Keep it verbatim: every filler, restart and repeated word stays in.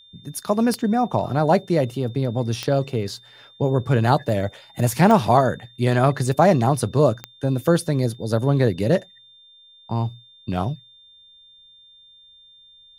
it's called a mystery mail call. And I like the idea of being able to showcase what we're putting out there. And it's kind of hard, you know, because if I announce a book, then the first thing is, was everyone going to get it? Oh, no.